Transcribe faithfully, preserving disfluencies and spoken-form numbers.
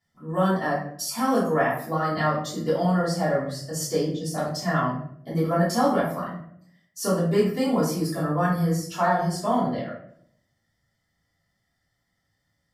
run a telegraph line out to the owners had a estate just out of town, and they'd run a telegraph line. So the big thing was he was going to run his, try out his phone there.